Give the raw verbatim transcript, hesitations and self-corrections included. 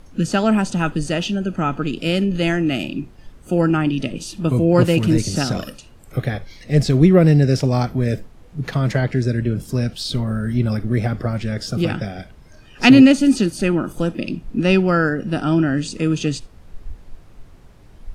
the seller has to have possession of the property in their name for ninety days before, before they, can, they can sell, sell it. it. Okay. And so we run into this a lot with contractors that are doing flips or, you know, like rehab projects, stuff yeah. like that. So, and in this instance, they weren't flipping. They were the owners. It was just